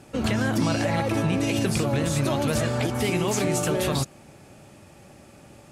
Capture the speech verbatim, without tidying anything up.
kennen, maar eigenlijk niet echt een probleem vinden, want wij zijn echt tegenovergesteld van